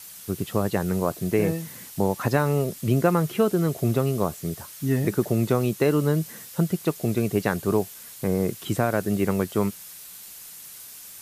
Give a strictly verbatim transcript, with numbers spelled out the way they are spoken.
그렇게 좋아하지 않는 것 같은데 네. 뭐 가장 민감한 키워드는 공정인 것 같습니다. 예. 근데 그 공정이 때로는 선택적 공정이 되지 않도록 에, 기사라든지 이런 걸 좀